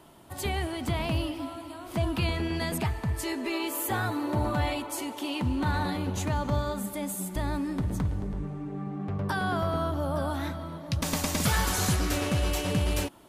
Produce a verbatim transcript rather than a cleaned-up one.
Today, thinking there's got to be some way to keep my troubles distant.